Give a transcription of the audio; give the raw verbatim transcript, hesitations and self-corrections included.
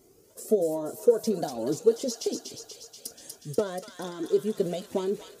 for fourteen dollars, which is cheap. But um, if you can make one